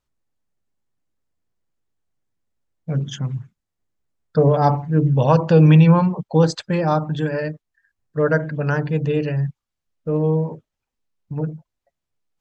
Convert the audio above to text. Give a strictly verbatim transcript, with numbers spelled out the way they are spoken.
अच्छा, तो आप बहुत मिनिमम कॉस्ट पे आप जो है प्रोडक्ट बना के दे रहे हैं। तो मु-